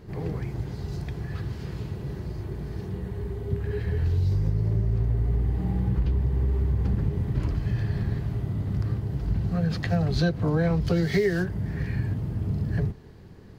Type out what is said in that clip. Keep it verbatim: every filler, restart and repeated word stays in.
Boy. I just kind of zip around through here. And